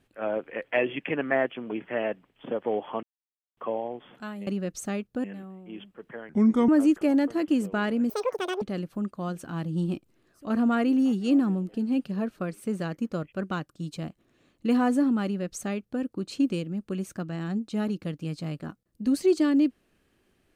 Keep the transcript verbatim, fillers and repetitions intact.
Uh, as you can imagine, we've had several hundred calls. हमारी website पर उनका मजीद कहना था कि इस बारे में टेलीफोन कॉल्स आ रही हैं और हमारे लिए ये नामुमकिन है कि हर फर्द से ज़ाती तौर पर बात की जाए, लिहाजा हमारी वेबसाइट पर कुछ ही देर में पुलिस का बयान जारी कर दिया जाएगा। दूसरी जानिब